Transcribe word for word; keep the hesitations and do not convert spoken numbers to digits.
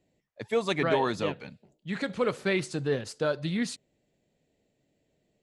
It feels like a right, door is yeah. open. You could put a face to this. The the U C